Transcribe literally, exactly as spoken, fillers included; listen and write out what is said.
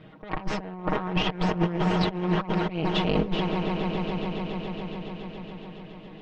Also,